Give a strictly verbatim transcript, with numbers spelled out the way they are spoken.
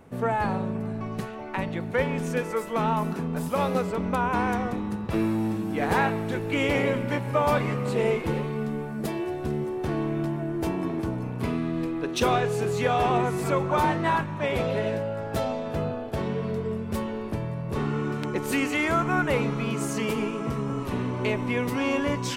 Frown, and your face is as long, as long as a mile. You have to give before you take. The choice is yours, so why not make it? It's easier than A B C if you really try.